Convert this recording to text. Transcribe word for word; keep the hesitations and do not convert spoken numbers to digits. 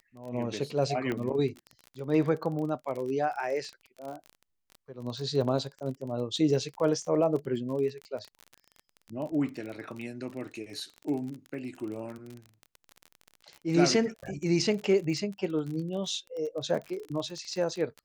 No, en no, el ese clásico vestuario. no lo vi. Yo me vi fue como una parodia a esa, que era, pero no sé si se llamaba exactamente Amador. Sí, ya sé cuál está hablando, pero yo no vi ese clásico. No, uy, te la recomiendo porque es un peliculón. Y claro, dicen, y dicen que dicen que los niños, eh, o sea que no sé si sea cierto,